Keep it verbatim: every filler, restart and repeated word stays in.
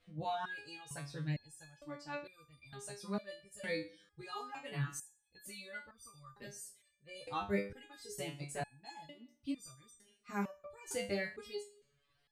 why anal sex for men is so much more taboo than anal sex for women, considering we all have an ass, it's a universal orifice, they operate pretty much the same, except men, penis owners, have a prostate there, which means